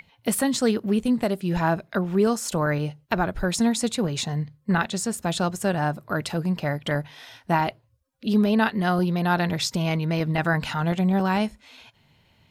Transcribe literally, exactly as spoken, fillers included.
Essentially, we think that if you have a real story about a person or situation, not just a special episode of or a token character that you may not know, you may not understand, you may have never encountered in your life,